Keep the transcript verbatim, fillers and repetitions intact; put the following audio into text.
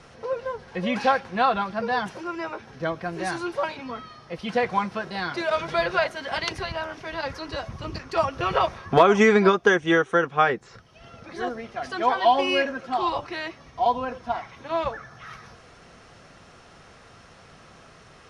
If you tuck, no, don't come down. I'm coming down. Don't come down. This isn't funny anymore. If you take one foot down. Dude, I'm afraid of heights. I didn't tell you that I'm afraid of heights. Don't, don't, don't, don't, don't. Why would you even go up there if you're afraid of heights? Because you're a retard. Go all the way to the top. Cool, okay. All the way to the top. No.